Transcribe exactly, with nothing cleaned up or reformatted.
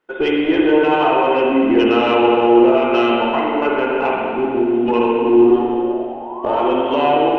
سيدنا ونبينا ومولانا محمدا عبده ورسوله. قال الله